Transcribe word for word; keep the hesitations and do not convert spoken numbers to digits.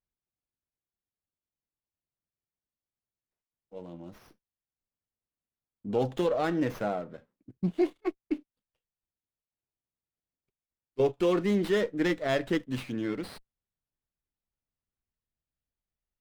Olamaz. Doktor annesi abi. Doktor deyince direkt erkek düşünüyoruz.